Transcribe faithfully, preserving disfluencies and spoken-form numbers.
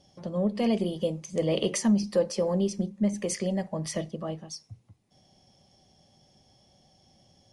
noortele dirigentidele eksamisituatsioonis mitmes kesklinna kontserdipaigas.